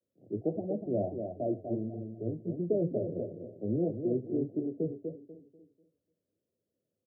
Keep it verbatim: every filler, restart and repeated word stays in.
横浜市は最近、電気自動車でゴミを収集するとして、